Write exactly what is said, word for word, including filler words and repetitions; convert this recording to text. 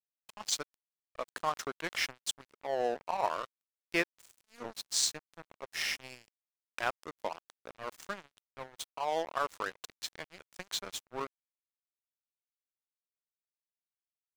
opposite of contradictions we all are, it feels a symptom of shame at the thought that our friend knows all our frailties and yet thinks us worth